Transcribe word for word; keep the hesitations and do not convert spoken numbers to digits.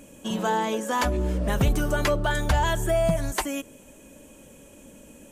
Ivaiza na vintu vangopanga sensi